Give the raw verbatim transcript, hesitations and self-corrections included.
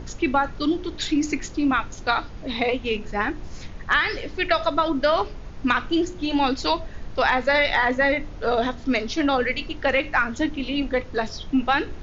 की बात करूँ तो थ्री सिक्सटी मार्क्स का है ये exam. And if we talk about the marking scheme also, तो as I as I have mentioned already कि करेक्ट आंसर के लिए यू गेट प्लस वन